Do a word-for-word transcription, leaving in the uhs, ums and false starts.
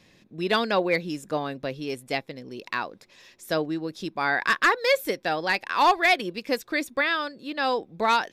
We don't know where he's going, but he is definitely out. So we will keep our, I, I miss it though, like already, because Chris Brown, you know, brought